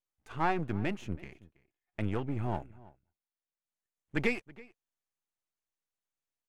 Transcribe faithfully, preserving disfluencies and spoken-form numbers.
Time Dimension Gate, and you'll be home. The gate...